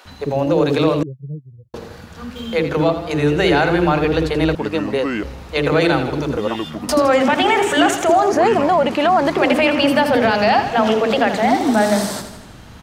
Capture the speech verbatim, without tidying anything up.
இப்போ வந்து ஒரு கிலோ வந்து எட்டு ரூபா. இது வந்து யாருமே மார்க்கெட்டில் சென்னையில் கொடுக்க முடியாது. எட்டு ரூபாய்க்கு நாங்கள் கொடுத்துட்ருக்கோம். ஸோ இது பார்த்தீங்கன்னா இது ஃபுல்லாக ஸ்டோன்ஸு. இது வந்து ஒரு கிலோ வந்து டுவெண்ட்டி ஃபைவ் ருபீஸ் தான் சொல்கிறாங்க. நான் உங்களுக்கு கொட்டி காட்டுறேன் பாருங்கள்.